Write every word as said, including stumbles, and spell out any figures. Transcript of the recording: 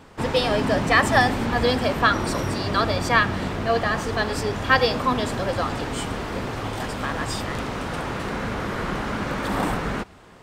这边有一个夹层，它这边可以放手机，然后等一下给我大家示范，就是它连矿泉水都可以装进去。